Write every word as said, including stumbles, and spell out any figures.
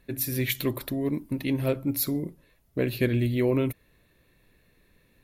Wendet sie sich Strukturen und Inhalten zu, welche Religionen